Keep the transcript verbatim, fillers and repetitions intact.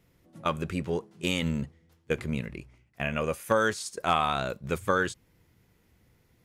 of the people in the community. And I know the first, uh, the first